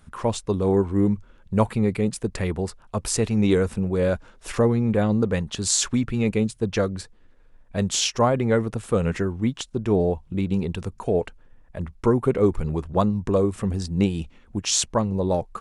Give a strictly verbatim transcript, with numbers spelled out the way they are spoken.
across the lower room, knocking against the tables, upsetting the earthenware, throwing down the benches, sweeping against the jugs, and striding over the furniture, reached the door leading into the court, and broke it open with one blow from his knee, which sprung the lock.